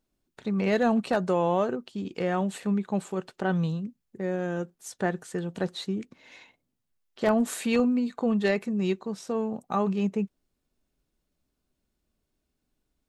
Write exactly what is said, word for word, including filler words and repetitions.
Primeiro é um que adoro, que é um filme conforto pra mim. É, espero que seja pra ti. Que é um filme com Jack Nicholson. Alguém tem